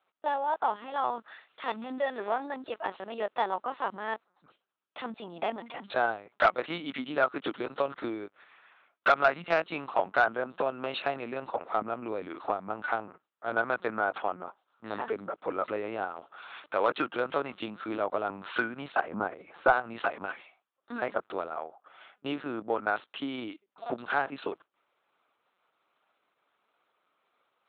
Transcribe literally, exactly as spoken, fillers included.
แปลว่าต่อให้เราฐานเงินเดือนหรือว่าเงินเก็บอาจจะไม่เยอะแต่เราก็สามารถทำสิ่งนี้ได้เหมือนกันใช่กลับไปที่ อี พี ที่แล้วคือจุดเริ่มต้นคือกำไรที่แท้จริงของการเริ่มต้นไม่ใช่ในเรื่องของความร่ำรวยหรือความมั่งคั่งอันนั้นมันเป็นมาราธอนเนาะมันเป็นแบบผลลัพธ์ระยะยาวแต่ว่าจุดเริ่มต้นจริงๆคือเรากำลังซื้อนิสัยใหม่สร้างนิสัยใหม่ให้กับตัวเรานี่คือโบนัสที่คุ้มค่าที่สุด